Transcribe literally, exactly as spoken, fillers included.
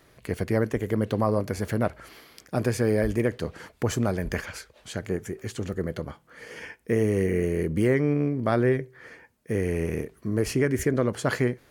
que efectivamente, ¿qué me he tomado antes de cenar? Antes del directo, pues unas lentejas. O sea que esto es lo que me he tomado. Eh, bien, vale. Eh, me sigue diciendo Lopsage